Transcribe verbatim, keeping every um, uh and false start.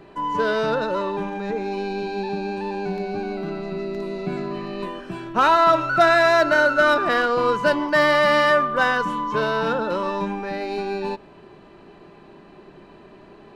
of me. I'll burn in the hills and nearest to